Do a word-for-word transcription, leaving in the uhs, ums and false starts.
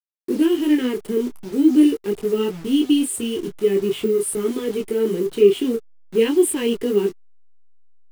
उदाहरणार्थं गूगल अथवा B B C इत्यादिषु सामाजिकमञ्चेषु व्यावसायिकवार्ता